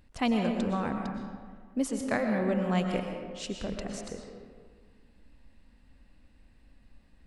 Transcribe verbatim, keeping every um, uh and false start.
Tiny looked alarmed. Missus Gardner wouldn't like it, she protested.